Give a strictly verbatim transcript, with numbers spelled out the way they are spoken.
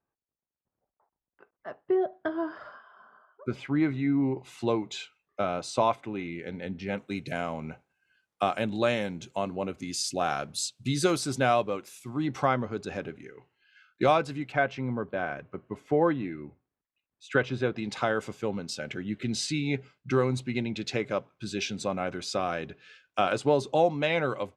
Uh... The three of you float uh, softly and, and gently down uh, and land on one of these slabs. Bezos is now about three primer hoods ahead of you. The odds of you catching him are bad, but before you stretches out the entire fulfillment center. You can see drones beginning to take up positions on either side, uh, as well as all manner of